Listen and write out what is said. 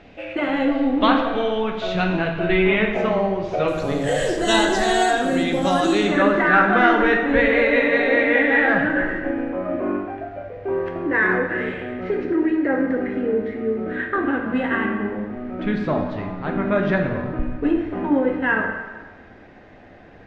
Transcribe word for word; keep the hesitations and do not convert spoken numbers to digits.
But fortunately it's also clear that everybody goes down well with beer. Now, since Marine doesn't appeal to you, how about Rear Admiral? Too salty. I prefer General. With or without